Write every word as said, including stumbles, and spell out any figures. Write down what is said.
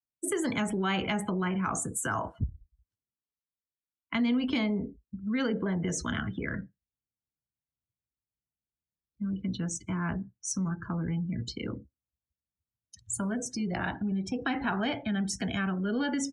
This isn't as light as the lighthouse itself. And then we can really blend this one out here. And we can just add some more color in here too. So let's do that. I'm going to take my palette and I'm just going to add a little of this